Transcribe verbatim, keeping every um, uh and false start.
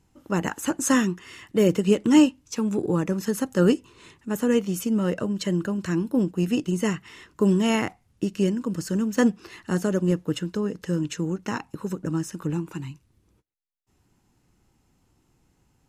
và đã sẵn sàng để thực hiện ngay trong vụ đông xuân sắp tới. Và sau đây thì xin mời ông Trần Công Thắng cùng quý vị thính giả cùng nghe ý kiến của một số nông dân do đồng nghiệp của chúng tôi thường trú tại khu vực đồng bằng sông Cửu Long phản ánh.